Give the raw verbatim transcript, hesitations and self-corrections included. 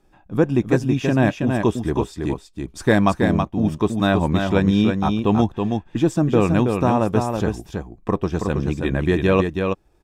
vedly ke zvýšené úzkostlivosti, schématu úzkostného myšlení a k tomu, že jsem byl neustále ve střehu, protože jsem nikdy nevěděl,